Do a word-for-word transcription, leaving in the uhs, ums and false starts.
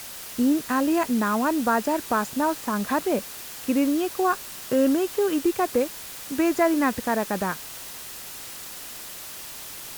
ᱤᱧ ᱟᱞᱮᱭᱟᱜ ᱱᱟᱣᱟᱱ ᱵᱟᱡᱟᱨ ᱯᱟᱥᱱᱟᱣ ᱥᱟᱸᱜᱷᱟᱨ ᱨᱮ ᱠᱤᱨᱤᱧᱤᱭᱟᱹ ᱠᱚᱣᱟᱜ ᱟᱹᱱᱟᱹᱭᱠᱟᱹᱣ ᱤᱫᱤ ᱠᱟᱛᱮ ᱵᱮᱡᱟᱨᱤᱧ ᱟᱴᱠᱟᱨ ᱟᱠᱟᱫᱟ ᱾